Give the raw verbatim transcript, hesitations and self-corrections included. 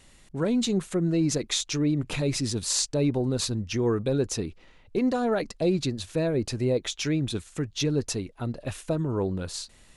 Ranging from these extreme cases of stableness and durability, indirect agents vary to the extremes of fragility and ephemeralness.